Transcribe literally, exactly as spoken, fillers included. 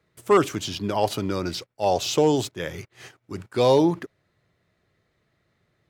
first, which is also known as All Souls Day, would go to